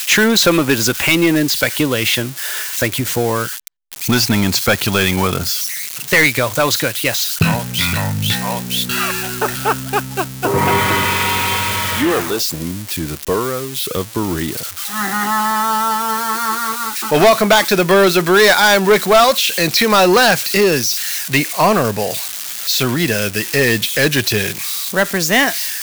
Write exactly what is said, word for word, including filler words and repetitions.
true, some of it is opinion and speculation. Thank you for listening and speculating with us. There you go. That was good. Yes. You are listening to the Burros of Berea. Well, welcome back to the Burros of Berea. I am Rick Welch, and to my left is the Honorable Sarita the Edge Edgerton. Represent.